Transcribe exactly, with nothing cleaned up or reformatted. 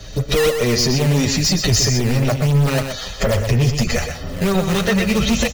Esto eh, sería muy difícil que se den las mismas características. Luego, por otra, me quiero usted